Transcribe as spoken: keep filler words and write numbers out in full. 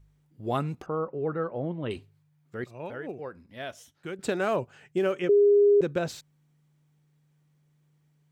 One per order only. Very, oh, very important. Yes. Good to know. You know, if the best